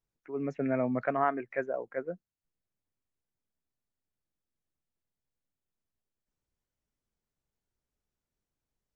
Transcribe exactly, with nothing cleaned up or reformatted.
تقول مثلا أنا لو مكانه هعمل كذا او كذا؟